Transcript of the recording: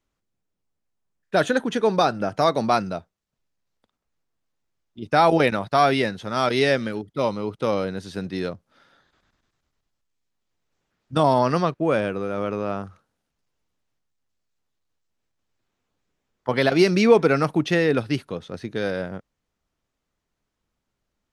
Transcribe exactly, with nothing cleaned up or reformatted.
Claro, yo la escuché con banda, estaba con banda. Y estaba bueno, estaba bien, sonaba bien, me gustó, me gustó en ese sentido. No, no me acuerdo, la verdad. Porque la vi en vivo, pero no escuché los discos, así que.